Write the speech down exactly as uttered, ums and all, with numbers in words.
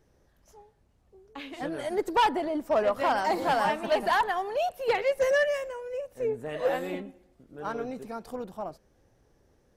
نتبادل الفولو خلاص خلاص. بس انا امنيتي يعني سالوني انا امنيتي. زين امين انا امنيتي كانت خلود وخلاص.